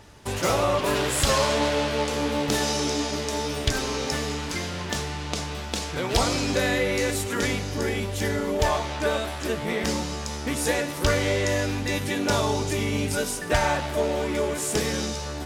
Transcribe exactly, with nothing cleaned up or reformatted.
Troubled soul. And one day a street preacher walked up to him. He said, friend, did you know Jesus died for your sins?